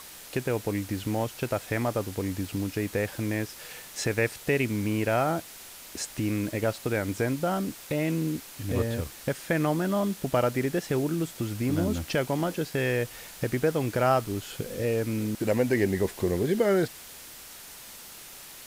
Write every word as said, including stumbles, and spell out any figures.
και ο πολιτισμός και τα θέματα του πολιτισμού και οι τέχνες σε δεύτερη μοίρα στην εκάστοτε ατζέντα είναι ε, φαινόμενο που παρατηρείται σε όλους τους δήμους, ναι, ναι. και ακόμα και σε επίπεδο κράτους. Ε, να μην το γενικόφκω όμως είπαμε.